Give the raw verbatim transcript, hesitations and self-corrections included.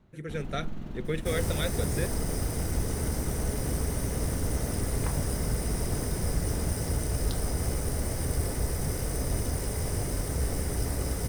aqui pra jantar. Depois a gente conversa mais, pode ser?